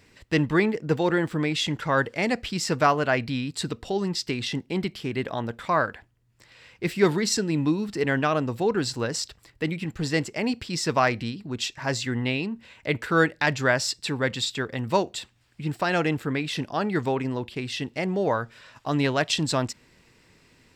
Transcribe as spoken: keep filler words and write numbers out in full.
Then bring the voter information card and a piece of valid I D to the polling station indicated on the card. If you have recently moved and are not on the voters list, then you can present any piece of I D which has your name and current address to register and vote. You can find out information on your voting location and more on the Elections Ontario